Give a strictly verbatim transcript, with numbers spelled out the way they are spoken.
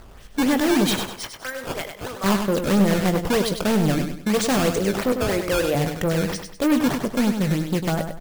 He had owned the sheets. Awful owner had appeared to claim them. Besides, as a corporate Godiac dorks, they would be the thing for him, he thought.